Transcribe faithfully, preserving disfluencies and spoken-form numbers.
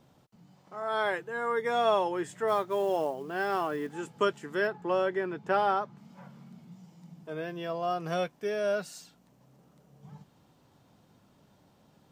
Alright, there we go. We struck oil. Now you just put your vent plug in the top, and then you'll unhook this.